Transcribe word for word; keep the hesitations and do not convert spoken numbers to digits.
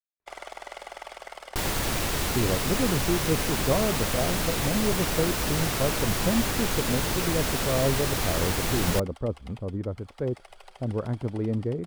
We have little received this disregard the fact that many of the states seem quite content to submit to the exercise of the powers assumed by the President of the United States and were actively engaged